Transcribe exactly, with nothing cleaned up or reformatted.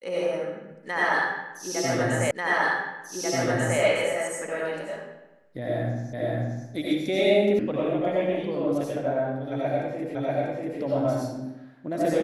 Eh, nada, ir a conocer, nada, ir a conocer, es súper bonito. Ya, ya. ¿Y qué, por ejemplo, acá en México, no sé, para relajarte, relajarte, tomas una cerveza?